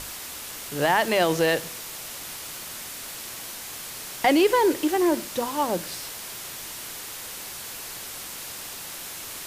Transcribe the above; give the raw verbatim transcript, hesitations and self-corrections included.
That nails it. And even, even our dogs.